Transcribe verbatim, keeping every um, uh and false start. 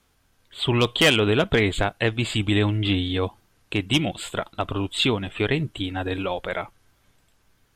Sull'occhiello della presa è visibile un giglio, che dimostra la produzione fiorentina dell'opera.